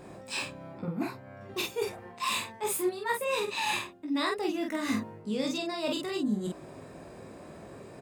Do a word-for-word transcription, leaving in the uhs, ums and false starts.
すみません。なんというか友人のやりとりに